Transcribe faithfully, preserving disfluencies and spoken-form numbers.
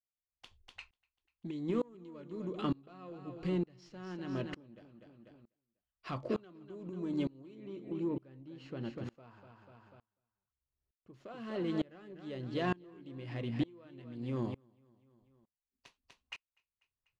Minyoo ni wadudu ambao hupenda sana matunda. Hakuna mdudu mwenye mwili uliogandishwa na tufaha. Tufaha lenye rangi ya njano limeharibiwa na minyoo.